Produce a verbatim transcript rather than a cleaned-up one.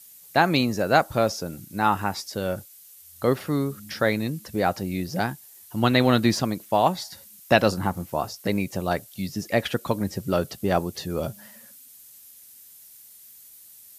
that means that that person now has to go through training to be able to use that. And when they want to do something fast, that doesn't happen fast. They need to like use this extra cognitive load to be able to uh,